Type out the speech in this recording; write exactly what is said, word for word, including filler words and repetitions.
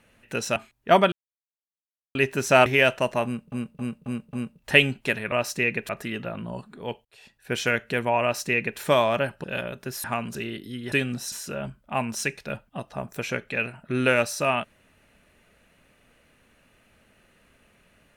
lite så här, ja men lite så här het att han mm, mm, mm, mm, tänker hela steget hela tiden och, och försöker vara steget före. Det ser han i, i Syns eh, ansikte, att han försöker lösa